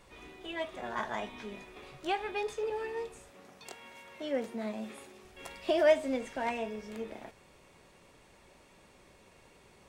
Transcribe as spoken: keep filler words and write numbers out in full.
He looked a lot like you. You ever been to New Orleans? He was nice. He wasn't as quiet as you, though.